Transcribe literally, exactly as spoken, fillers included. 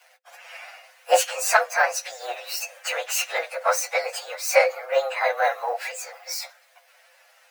This can sometimes be used to exclude the possibility of certain ring homomorphisms.